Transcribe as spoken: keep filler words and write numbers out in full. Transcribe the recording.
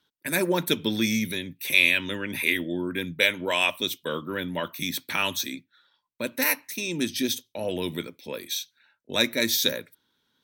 And I want to believe in Cameron Hayward and Ben Roethlisberger and Marquise Pouncey, but that team is just all over the place. Like I said,